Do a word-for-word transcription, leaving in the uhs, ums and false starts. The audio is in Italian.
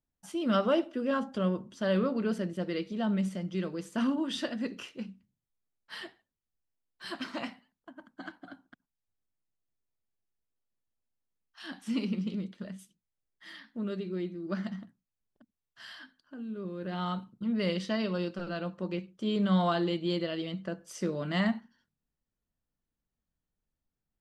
Sì, ma poi più che altro sarei proprio curiosa di sapere chi l'ha messa in giro questa voce, perché... Sì, Limitless, uno di quei due. Allora, invece io voglio tornare un pochettino alle diete e all'alimentazione.